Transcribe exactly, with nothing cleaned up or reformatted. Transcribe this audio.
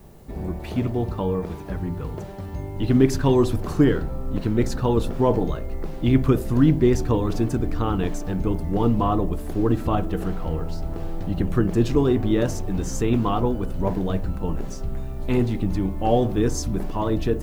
Repeatable color with every build. You can mix colors with clear, you can mix colors with rubber-like. You can put three base colors into the Connex and build one model with forty-five different colors. You can print digital A B S in the same model with rubber-like components. And you can do all this with PolyJet